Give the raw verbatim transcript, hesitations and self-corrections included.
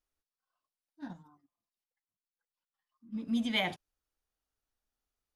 Ah, mi, mi diverto.